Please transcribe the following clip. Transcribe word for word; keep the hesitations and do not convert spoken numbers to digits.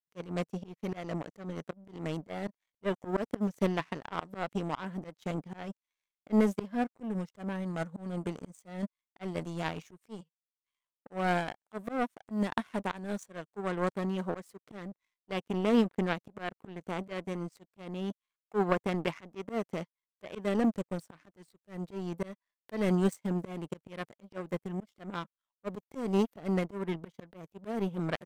كلمته خلال مؤتمر طب الميدان للقوات المسلحة الأعضاء في معاهدة شنغهاي أن ازدهار كل مجتمع مرهون بالإنسان الذي يعيش فيه. وأضاف أن أحد عناصر القوى الوطنية هو السكان، لكن لا يمكن اعتبار كل تعداد سكاني قوة بحد ذاته، فإذا لم تكن صحة السكان جيدة فلن يسهم ذلك في رفع جودة المجتمع، وبالتالي فإن دور البشر باعتبارهم رأس